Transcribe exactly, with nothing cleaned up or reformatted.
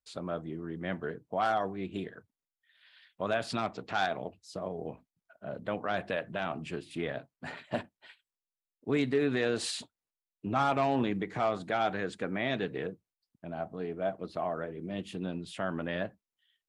Some of you remember it. Why are we here? Well, that's not the title, so uh, don't write that down just yet. We do this not only because God has commanded it, and I believe that was already mentioned in the sermonette,